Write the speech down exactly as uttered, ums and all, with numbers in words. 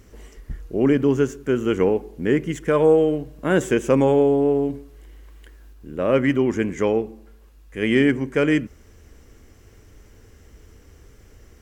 Oh, les deux espèces de gens, mais qui se carrent incessamment. La vie d'aux jeunes gens, criez-vous calez.